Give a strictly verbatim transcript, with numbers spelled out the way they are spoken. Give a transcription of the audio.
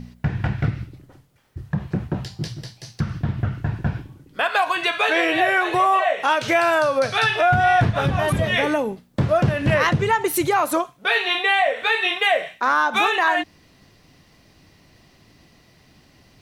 Mama kunje bani. Bilingo agawe. Hello. Bonene. Abila bisigia oso. Benene, benene. Ah, bona.